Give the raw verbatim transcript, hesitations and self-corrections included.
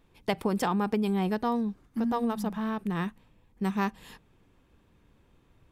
แต่ผลจะออกมาเป็นยังไงก็ต้องก็ต้องรับสภาพนะนะคะ